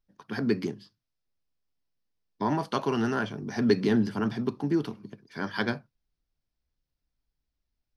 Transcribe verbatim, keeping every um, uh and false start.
كنت بحب الجيمز. فهم افتكروا ان انا عشان بحب الجيمز فانا بحب الكمبيوتر، يعني فاهم حاجه.